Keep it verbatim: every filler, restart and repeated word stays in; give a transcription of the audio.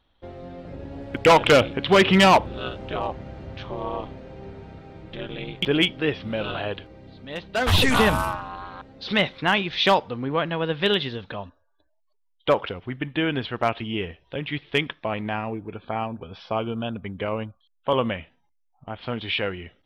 Doctor, it's waking up! The Doctor. Delete. Delete this, metalhead. Smith, don't shoot him! Smith, now you've shot them, we won't know where the villagers have gone. Doctor, we've been doing this for about a year. Don't you think by now we would have found where the Cybermen have been going? Follow me. I have something to show you.